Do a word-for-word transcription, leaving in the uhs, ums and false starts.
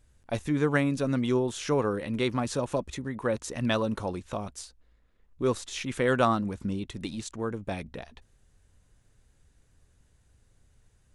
I threw the reins on the mule's shoulder and gave myself up to regrets and melancholy thoughts, whilst she fared on with me to the eastward of Baghdad.